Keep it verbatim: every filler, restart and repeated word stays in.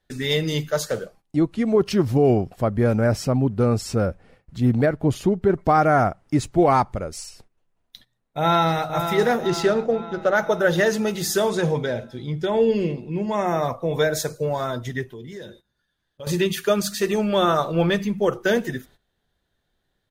C B N Cascavel. E o que motivou, Fabiano, essa mudança de Mercosuper para Expoapras? A, a feira esse ano completará a quadragésima edição, Zé Roberto. Então, numa conversa com a diretoria, nós identificamos que seria uma, um momento importante de